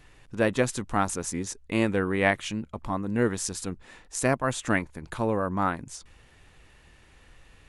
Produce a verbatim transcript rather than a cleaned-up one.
The digestive processes and their reaction upon the nervous system sap our strength and color our minds.